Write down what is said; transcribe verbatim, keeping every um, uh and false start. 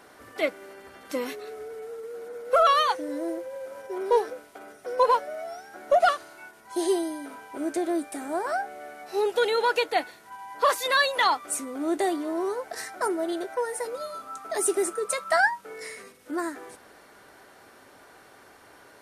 ってってうわおおばおば驚いた？本当にお化けって足ないんだ。そうだよ、あまりの怖さに足がすくっちゃった。まあ